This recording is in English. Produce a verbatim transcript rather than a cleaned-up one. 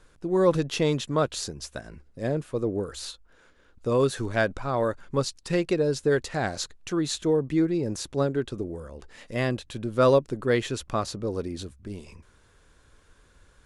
The world had changed much since then, and for the worse. Those who had power must take it as their task to restore beauty and splendor to the world, and to develop the gracious possibilities of being.